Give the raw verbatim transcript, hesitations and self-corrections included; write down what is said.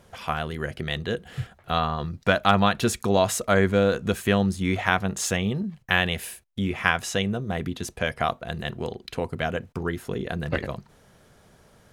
highly recommend it. Um, but I might just gloss over the films you haven't seen. And if you have seen them, maybe just perk up and then we'll talk about it briefly and then okay. move on.